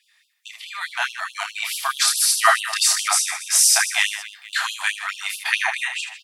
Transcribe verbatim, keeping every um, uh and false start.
If you remember when we first started discussing the second COVID relief package,